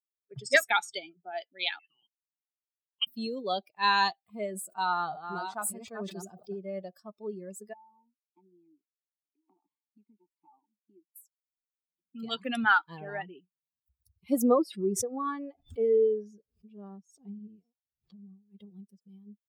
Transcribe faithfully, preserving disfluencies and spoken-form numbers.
which is yep. disgusting, but reality. If you look at his uh, mugshot picture, which was updated a couple years ago, I mean, you can just tell. He's yeah. looking him up. You're ready. His most recent one is just, I don't know, I don't like this man.